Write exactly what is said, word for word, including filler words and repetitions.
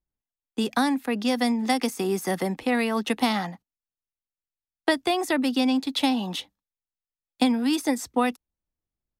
The Unforgiven Legacies of Imperial Japan. But things are beginning to change. In recent sports